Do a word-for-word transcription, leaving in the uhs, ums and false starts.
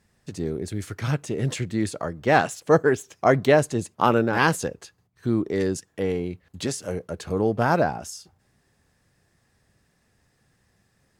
to do is we forgot to introduce our guest first. Our guest is Anna Nassett, who is a just a, a total badass.